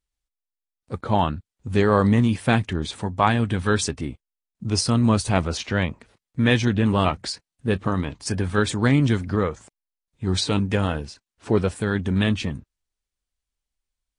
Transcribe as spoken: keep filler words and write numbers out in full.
A con: there are many factors for biodiversity. The sun must have a strength, measured in lux, that permits a diverse range of growth. Your sun does, for the third dimension.